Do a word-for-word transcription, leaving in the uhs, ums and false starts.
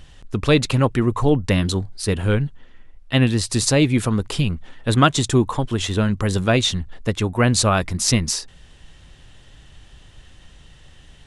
"The pledge cannot be recalled, damsel," said Herne, "and it is to save you from the king, as much as to accomplish his own preservation, that your grandsire consents."